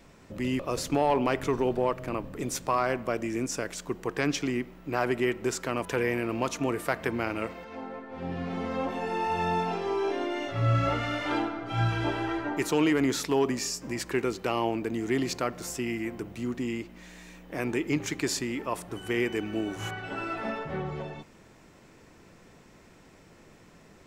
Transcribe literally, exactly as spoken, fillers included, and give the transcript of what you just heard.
We, a small micro robot kind of inspired by these insects, could potentially navigate this kind of terrain in a much more effective manner. It's only when you slow these, these critters down, then you really start to see the beauty and the intricacy of the way they move.